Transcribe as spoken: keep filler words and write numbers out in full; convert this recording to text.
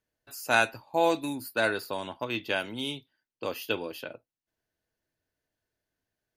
صدها دوست در رسانه‌های جمعی داشته باشد